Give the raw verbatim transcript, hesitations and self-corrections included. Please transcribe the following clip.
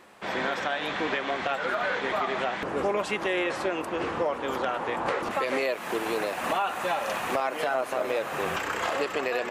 Din asta include montatul de echilibrat. Folosite sunt corde uzate. Pe miercuri vine. Marțeara. Marțeara sau miercuri. Depinde de